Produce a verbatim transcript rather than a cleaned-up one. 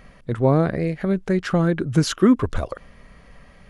And why haven't they tried the screw propeller?